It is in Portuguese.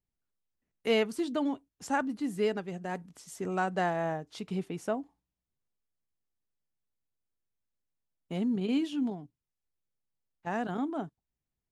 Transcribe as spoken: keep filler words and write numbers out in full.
É, vocês dão, sabe dizer, na verdade, se lá da Tique Refeição? É mesmo? Caramba!